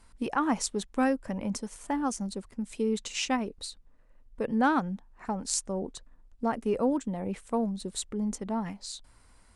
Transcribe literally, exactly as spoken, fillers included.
The ice was broken into thousands of confused shapes, but none, Hans thought, like the ordinary forms of splintered ice.